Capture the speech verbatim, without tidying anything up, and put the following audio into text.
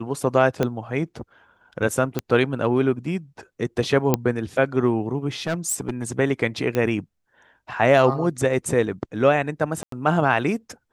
البوصلة ضاعت في المحيط، رسمت الطريق من أوله جديد، التشابه بين الفجر وغروب الشمس بالنسبة لي كان شيء غريب، حياة أو اه موت زائد سالب، اللي هو يعني أنت مثلا مهما عليت